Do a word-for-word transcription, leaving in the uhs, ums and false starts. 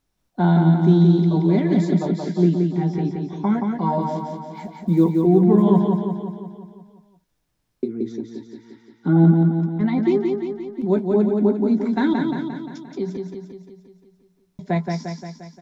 Um, the awareness about sleep as a part of your overall reasons. Um, and I think what what what we found is affects